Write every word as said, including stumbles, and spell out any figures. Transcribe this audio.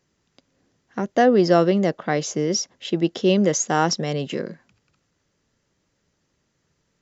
after resolving the crisis she became the star's manager